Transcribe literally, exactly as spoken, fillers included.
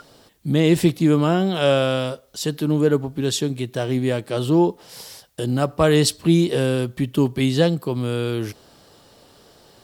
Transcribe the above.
Mais effectivement, euh, cette nouvelle population qui est arrivée à Cazaux euh, n'a pas l'esprit euh, plutôt paysan comme euh,